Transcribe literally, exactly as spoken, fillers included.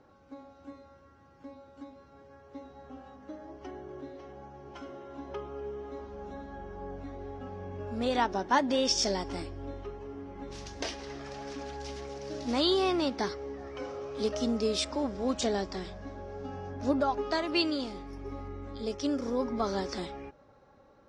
मेरा पापा देश चलाता है, नहीं है नेता, लेकिन देश को वो चलाता है। वो डॉक्टर भी नहीं है, लेकिन रोग भगाता है।